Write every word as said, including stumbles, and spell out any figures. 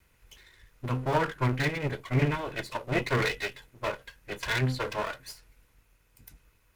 The part containing the criminal is obliterated, but his hand survives.